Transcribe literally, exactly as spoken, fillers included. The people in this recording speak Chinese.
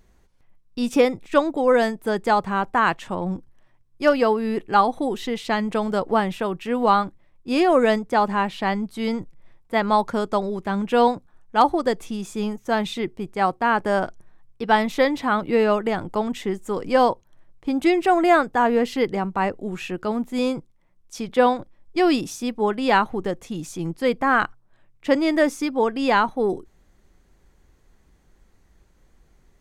以前中国人则叫它大虫，又由于老虎是山中的万兽之王，也有人叫它山君。在猫科动物当中，老虎的体型算是比较大的，一般身长约有两公尺左右，平均重量大约是两百五十公斤。其中又以西伯利亚虎的体型最大，成年的西伯利亚虎